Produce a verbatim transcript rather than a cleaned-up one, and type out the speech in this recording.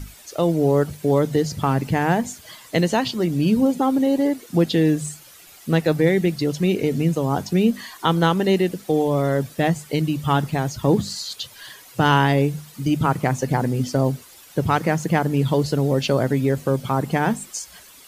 award for this podcast, and it's actually me who is nominated, which is like a very big deal to me. It means a lot to me. I'm nominated for Best Indie Podcast Host by the Podcast Academy. So the Podcast Academy hosts an award show every year for podcasts.